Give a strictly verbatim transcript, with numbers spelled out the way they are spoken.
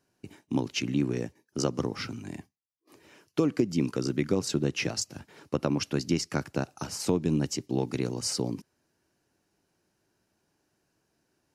молчаливые, заброшенные. Только Димка забегал сюда часто, потому что здесь как-то особенно тепло грело солнце.